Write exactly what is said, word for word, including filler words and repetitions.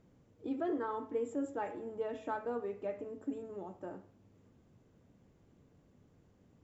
even now places like India struggle with getting clean water